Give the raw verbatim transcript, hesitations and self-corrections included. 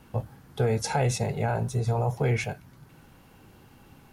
对蔡显一案进行了会审。